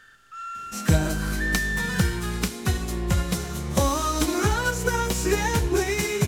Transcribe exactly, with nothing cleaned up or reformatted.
Как он разноцветный.